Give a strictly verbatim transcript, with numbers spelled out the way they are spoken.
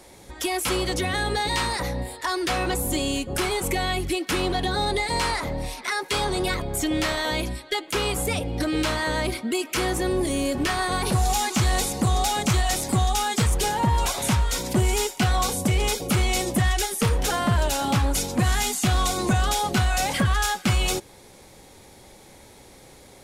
Can't see the drama under my sequin sky. Pink prima donna, I'm feeling out tonight. But please say I might, because I'm with my gorgeous, gorgeous, gorgeous girls. With frosted tin diamonds and pearls. Rhinestone rover hopping.